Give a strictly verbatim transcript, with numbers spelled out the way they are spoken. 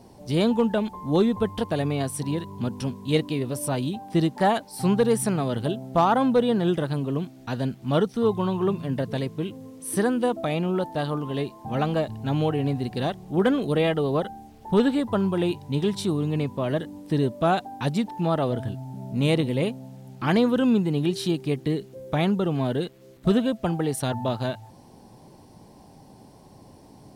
ஜெயங்கொண்டம் ஓய்வு பெற்ற தலைமை ஆசிரியர் மற்றும் இயற்கை விவசாயி திரு க சுந்தரேசன் அவர்கள் பாரம்பரிய நெல் ரகங்களும் அதன் மருத்துவ குணங்களும் என்ற தலைப்பில் சிறந்த பயனுள்ள தகவல்களை வழங்க நம்மோடு இணைந்திருக்கிறார். உடன் உரையாடுபவர் பொதுகை பண்பலை நிகழ்ச்சி ஒருங்கிணைப்பாளர் திரு ப அஜித்குமார் அவர்கள். நேயர்களே, அனைவரும் இந்த நிகழ்ச்சியை கேட்டு பயன்பெறுமாறு புதுகை பண்பலை சார்பாக